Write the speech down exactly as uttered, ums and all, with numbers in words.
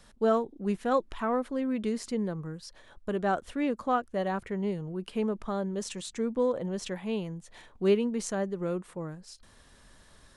Well, we felt powerfully reduced in numbers, but about three o'clock that afternoon we came upon Mister Struble and Mister Haynes waiting beside the road for us.